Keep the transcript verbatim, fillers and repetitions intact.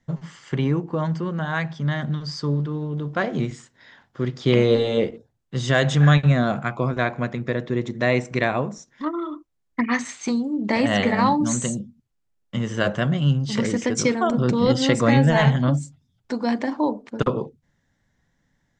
frio quanto na, aqui na, no sul do, do país, porque já de manhã acordar com uma temperatura de dez graus, Ah, sim, dez é, não graus. tem. Exatamente, é Você isso tá que eu tô tirando falando. todas as Chegou o inverno. casacos do guarda-roupa.